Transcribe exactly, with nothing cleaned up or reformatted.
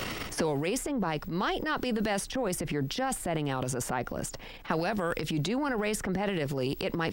So a racing bike might not be the best choice if you're just setting out as a cyclist. However, if you do want to race competitively, it might